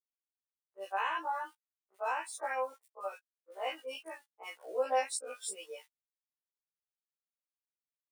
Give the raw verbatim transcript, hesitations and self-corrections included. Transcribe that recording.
De waarman warskôget foar blemdiken en oerlêfstroch snie.